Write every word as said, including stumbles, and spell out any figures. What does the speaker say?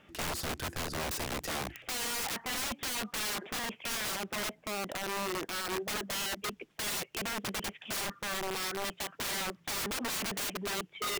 Council two thousand seventeen. Uh, at the age of uh, twenty-three, I was elected on um, one of the big, uh, it is the biggest council in uh, New South Wales, so what motivated me to